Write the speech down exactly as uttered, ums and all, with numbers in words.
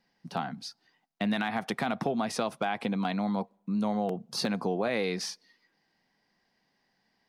times. And then I have to kind of pull myself back into my normal, normal cynical ways.